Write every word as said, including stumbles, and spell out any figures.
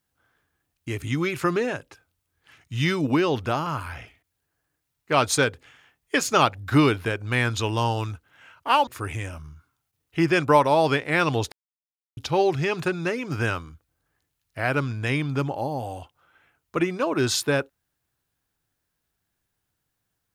If you eat from it, you will die." God said, "It's not good that man's alone. I'll for him." He then brought all the animals and told him to name them. Adam named them all, but he noticed that